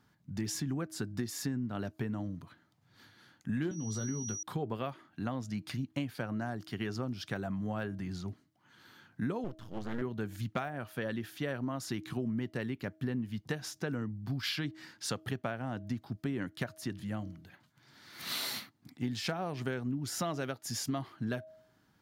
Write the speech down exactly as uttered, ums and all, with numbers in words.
Des silhouettes se dessinent dans la pénombre. L'une, aux allures de cobra, lance des cris infernales qui résonnent jusqu'à la moelle des os. L'autre, aux allures de vipère, fait aller fièrement ses crocs métalliques à pleine vitesse, tel un boucher se préparant à découper un quartier de viande. Il charge vers nous sans avertissement, la